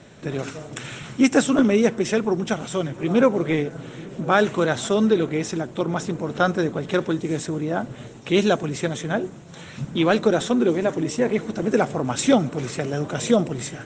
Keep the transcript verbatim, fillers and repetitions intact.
Anterior. Y esta es una medida especial por muchas razones. Primero porque va al corazón de lo que es el actor más importante de cualquier política de seguridad, que es la Policía Nacional, y va al corazón de lo que es la policía, que es justamente la formación policial, la educación policial.